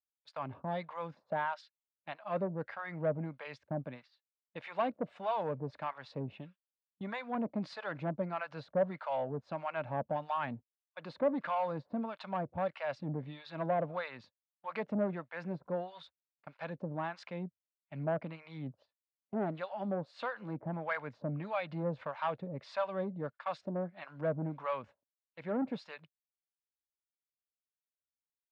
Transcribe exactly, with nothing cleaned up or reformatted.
on high-growth SaaS and other recurring revenue-based companies. If you like the flow of this conversation, you may want to consider jumping on a discovery call with someone at Hop Online. A discovery call is similar to my podcast interviews in a lot of ways. We'll get to know your business goals, competitive landscape, and marketing needs. And you'll almost certainly come away with some new ideas for how to accelerate your customer and revenue growth. If you're interested,